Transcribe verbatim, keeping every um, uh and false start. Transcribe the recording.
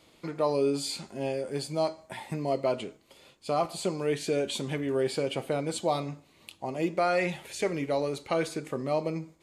one hundred dollars uh, is not in my budget. So after some research, some heavy research, I found this one on eBay for seventy dollars, posted from Melbourne.